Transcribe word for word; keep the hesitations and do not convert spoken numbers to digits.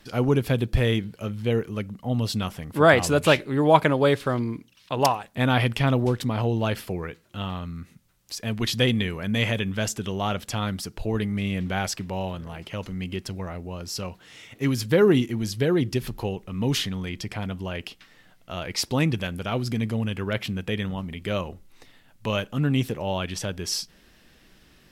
I would have had to pay a very like almost nothing for right college. So that's like you're walking away from a lot, and I had kind of worked my whole life for it, um and which they knew, and they had invested a lot of time supporting me in basketball and like helping me get to where I was. So it was very it was very difficult emotionally to kind of like uh, explain to them that I was going to go in a direction that they didn't want me to go. But underneath it all, I just had this